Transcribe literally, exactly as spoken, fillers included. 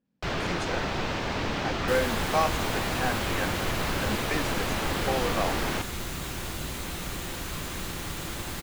Computer had grown faster than Tangier, and business had fallen off.